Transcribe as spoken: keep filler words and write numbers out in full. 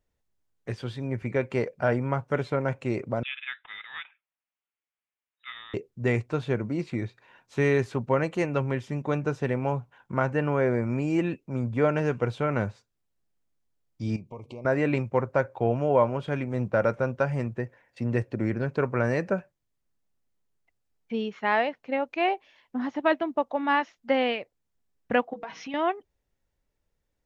Eso significa que hay más personas que van de de estos servicios. Se supone que en dos mil cincuenta seremos más de nueve mil millones de personas. ¿Y por qué a nadie le importa cómo vamos a alimentar a tanta gente sin destruir nuestro planeta? Sí, ¿sabes? Creo que nos hace falta un poco más de preocupación